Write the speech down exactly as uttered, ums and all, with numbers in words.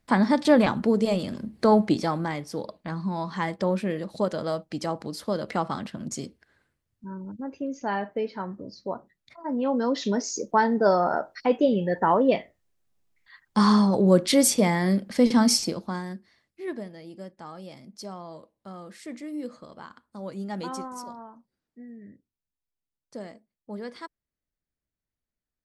反正他这两部电影都比较卖座，然后还都是获得了比较不错的票房成绩。嗯，那听起来非常不错。那你有没有什么喜欢的拍电影的导演？啊，我之前非常喜欢日本的一个导演叫呃市之愈合吧，那我应该没记错。哦，嗯，对，我觉得他